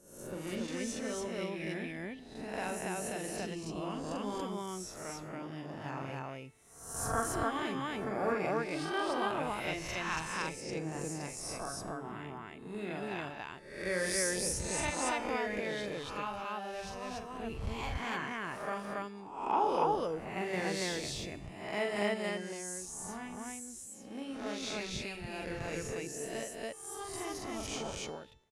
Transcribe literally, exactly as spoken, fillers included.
The Winter Hill Vineyard, twenty seventeen, along from Valley. Sparkling wine from Oregon. There's not a lot of fantastic domestic sparkling wine. We know that. There's Prosecco out there, there's Cava, there's complete hat from all over. And there's champagne. And then there's wines, mainly champagne and other places that sometimes come up short.